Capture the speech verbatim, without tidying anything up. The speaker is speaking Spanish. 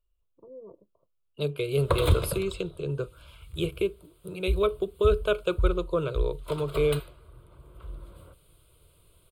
A mí me molesta. Ok, entiendo, sí, sí entiendo. Y es que, mira, igual pu- puedo estar de acuerdo con algo, como que